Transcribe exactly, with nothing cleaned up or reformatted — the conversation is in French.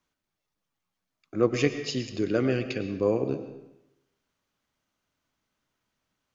L'objectif de l'American Board